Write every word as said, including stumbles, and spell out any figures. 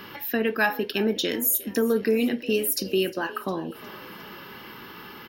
photographic images, the lagoon appears to be a black hole.